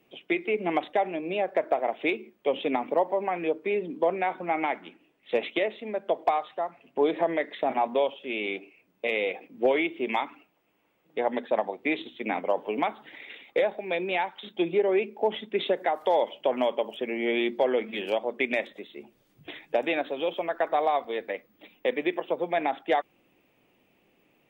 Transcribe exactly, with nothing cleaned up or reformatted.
στο σπίτι να μας κάνουν μια καταγραφή των συνανθρώπων μας οι οποίοι μπορεί να έχουν ανάγκη. Σε σχέση με το Πάσχα που είχαμε ξαναδώσει ε, βοήθημα, είχαμε ξαναβοηθήσει στους συνανθρώπους μας, έχουμε μια αύξηση του γύρω είκοσι τοις εκατό στο Νότο, όπως υπολογίζω, έχω την αίσθηση. Δηλαδή να σας δώσω να καταλάβετε, επειδή προσπαθούμε να φτιάξουμε